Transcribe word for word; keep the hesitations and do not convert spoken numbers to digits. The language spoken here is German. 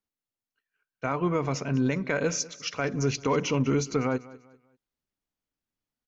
Darüber, was ein Lenker ist, streiten sich Deutsche und Österreicher.